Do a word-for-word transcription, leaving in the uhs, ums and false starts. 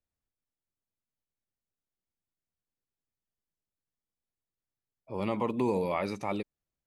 هو انا برضو عايز اتعلم